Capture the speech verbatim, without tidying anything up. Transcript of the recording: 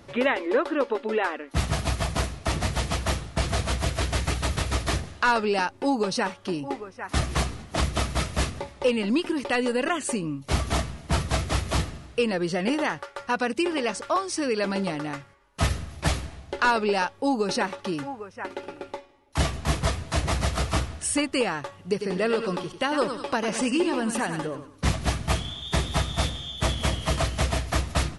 Gran logro popular. Habla Hugo Yasky. Hugo Yasky. En el microestadio de Racing. En Avellaneda, a partir de las once de la mañana. Habla Hugo Yasky. Hugo Yasky. C T A, defender lo conquistado para seguir avanzando.